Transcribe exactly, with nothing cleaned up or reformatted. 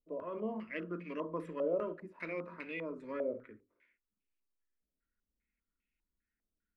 برتقانة، علبة مربى صغيرة، وكيس حلاوة طحينية صغير كده.